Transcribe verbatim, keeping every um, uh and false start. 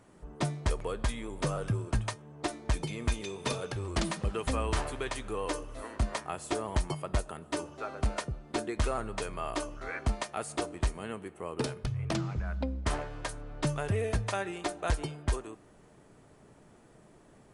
Your body overload, you give me overload. Other foul too bad you go. I swear on my father can't do. But they can't be my. I stop it, it might not be problem. Body, body, body, go do.